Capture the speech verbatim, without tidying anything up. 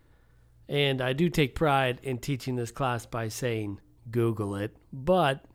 And I do take pride in teaching this class by saying Google it, but